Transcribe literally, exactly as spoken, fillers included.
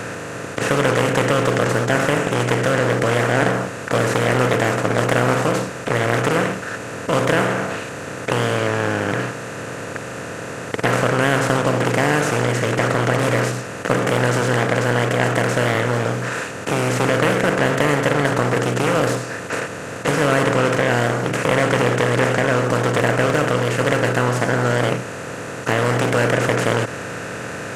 Yo creo que diste todo tu porcentaje y diste todo lo que podías dar, considerando que estabas con dos trabajos en la máquina. Otra, eh, las jornadas son complicadas y necesitas compañeros, porque no sos una persona que va a estar sola en el mundo. Y si lo querés plantear en términos competitivos, eso va a ir por otro lado. Y creo que tendrías que hablar con tu terapeuta, porque yo creo que estamos hablando de algún tipo de perfeccionismo.